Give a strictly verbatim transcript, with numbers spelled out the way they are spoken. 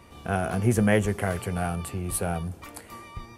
Uh, and he's a major character now, and he's um,